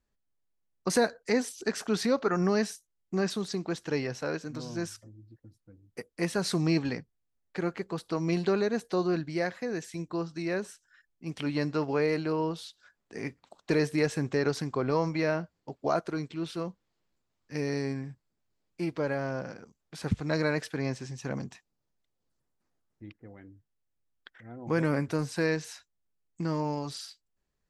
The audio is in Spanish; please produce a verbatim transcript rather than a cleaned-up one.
O sea, es exclusivo, pero no es, no es un cinco estrellas, ¿sabes? Entonces No, es, tampoco está ahí. e- es asumible. Creo que costó mil dólares todo el viaje de cinco días, incluyendo vuelos, eh, tres días enteros en Colombia, o cuatro incluso. eh, y para, o sea, fue una gran experiencia, sinceramente. Sí, qué bueno. A lo mejor, Bueno, entonces nos,